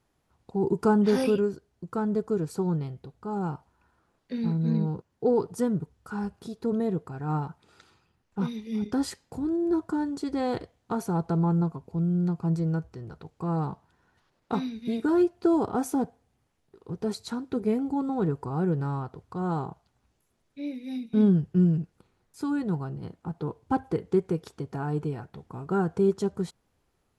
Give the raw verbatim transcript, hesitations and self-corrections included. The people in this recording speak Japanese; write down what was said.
こう浮かんではい。くる、浮かんでくる想念とか、うんあうん。の、を全部書き留めるから、うんうあ、ん。私こんな感じで朝頭の中こんな感じになってんだとか、うんうあ、意ん。外と朝私ちゃんと言語能力あるなとか、うんううんんうん。そういうのがね、あとパッて出てきてたアイデアとかが定着